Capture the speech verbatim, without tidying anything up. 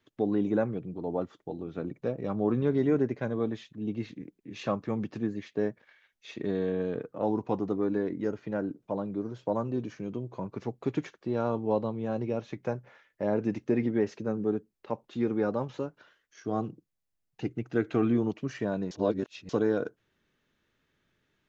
Futbolla ilgilenmiyordum, global futbolla özellikle. Ya Mourinho geliyor dedik, hani böyle ş- ligi ş- şampiyon bitiririz işte. Ş- e, Avrupa'da da böyle yarı final falan görürüz falan diye düşünüyordum. Kanka çok kötü çıktı ya bu adam, yani gerçekten eğer dedikleri gibi eskiden böyle top tier bir adamsa şu an teknik direktörlüğü unutmuş yani. Saraya